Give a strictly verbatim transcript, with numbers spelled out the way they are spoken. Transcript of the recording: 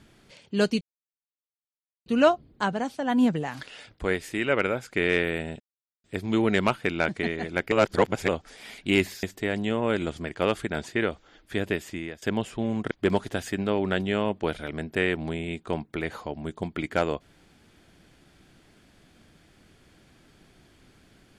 Lo tituló Abraza la niebla. Pues sí, la verdad es que es muy buena imagen la que la que da Trump. Y es este año en los mercados financieros. Fíjate, si hacemos un... Vemos que está siendo un año pues realmente muy complejo, muy complicado.